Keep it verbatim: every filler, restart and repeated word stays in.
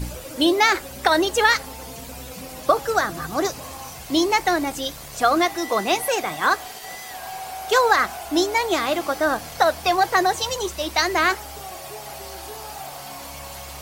みんな、こんにちは。僕は守。みんなと同じ小学ごねん生だよ。今日はみんなに会えることをとっても楽しみにしていたんだ。